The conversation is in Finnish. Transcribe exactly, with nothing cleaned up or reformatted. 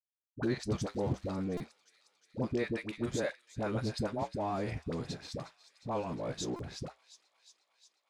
Kristusta kohtaan, niin on tietenkin kyse sellaisesta vapaaehtoisesta salvaisuudesta.